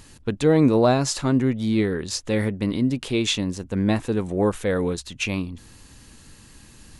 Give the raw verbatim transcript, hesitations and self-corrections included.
But during the last hundred years, there had been indications that the method of warfare was to change.